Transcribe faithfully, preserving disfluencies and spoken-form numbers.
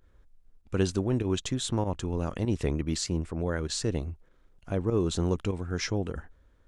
But as the window was too small to allow anything to be seen from where I was sitting, I rose and looked over her shoulder.